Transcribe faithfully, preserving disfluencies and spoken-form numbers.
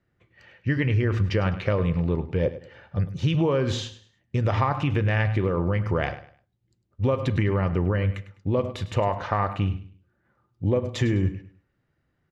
You're going to hear from John Kelly in a little bit. Um, he was, in the hockey vernacular, a rink rat. Loved to be around the rink, loved to talk hockey, loved to